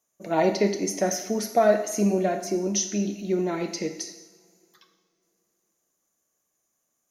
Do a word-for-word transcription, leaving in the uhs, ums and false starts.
Verbreitet ist das Fußball-Simulationsspiel United.